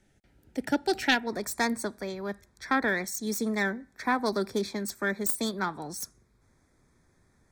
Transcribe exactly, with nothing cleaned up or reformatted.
The couple traveled extensively, with charterists using their travel locations for his Saint novels.